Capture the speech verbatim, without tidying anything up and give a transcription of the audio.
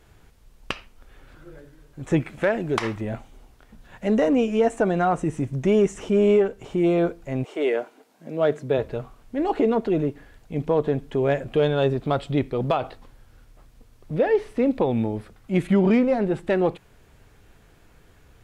It's a very good idea. And then he, he has some analysis if this, here, here, and here, and why it's better. I mean, okay, not really important to, uh, to analyze it much deeper, but very simple move if you really understand what